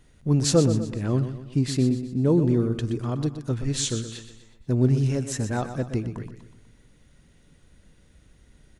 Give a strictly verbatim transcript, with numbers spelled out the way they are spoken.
When the sun went down, he seemed no nearer to the object of his search than when he had set out at daybreak.